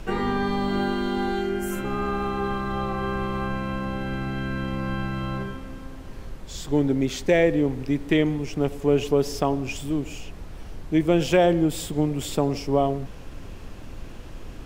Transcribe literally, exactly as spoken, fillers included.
Segundo mistério, meditemos na flagelação de Jesus. Do Evangelho segundo São João.